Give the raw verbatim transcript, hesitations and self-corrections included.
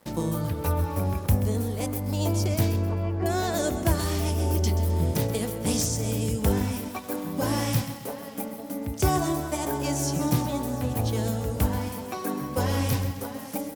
Then let me take a bite. If they say why, why, tell them that it's human nature. Why, why?